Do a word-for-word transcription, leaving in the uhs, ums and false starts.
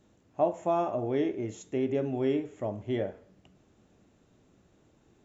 how far away is Stadium Way from here